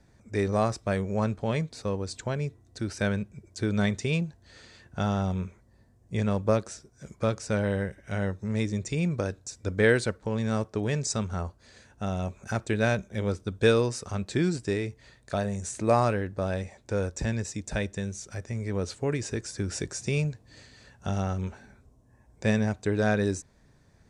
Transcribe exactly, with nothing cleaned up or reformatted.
They lost by one point, so it was twenty to seven to nineteen. Um, you know, Bucks Bucks are are amazing team, but the Bears are pulling out the win somehow. Uh, after that, it was the Bills on Tuesday getting slaughtered by the Tennessee Titans. I think it was forty-six to sixteen. Um, then after that is